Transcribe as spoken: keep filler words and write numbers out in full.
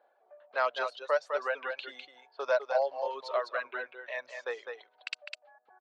Now just, now just press, press the render, the render key, key so that, so that all modes are rendered, rendered and saved. saved.